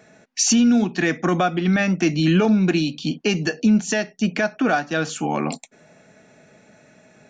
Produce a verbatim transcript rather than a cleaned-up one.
Si nutre probabilmente di lombrichi ed insetti catturati al suolo.